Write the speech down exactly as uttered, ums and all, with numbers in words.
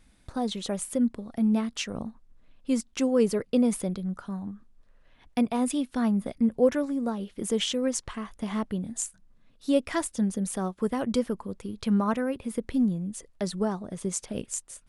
pleasures are simple and natural. His joys are innocent and calm. And as he finds that an orderly life is the surest path to happiness, he accustoms himself without difficulty to moderate his opinions as well as his tastes.